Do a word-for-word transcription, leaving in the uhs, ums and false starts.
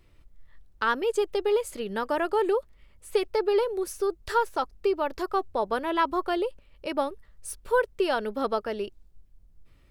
ଆମେ ଯେତେବେଳେ ଶ୍ରୀନଗର ଗଲୁ, ସେତେବେଳେ ମୁଁ ଶୁଦ୍ଧ ଶକ୍ତିବର୍ଦ୍ଧକ ପବନ ଲାଭ କଲି ଏବଂ ସ୍ଫୁର୍ତ୍ତି ଅନୁଭବ କଲି।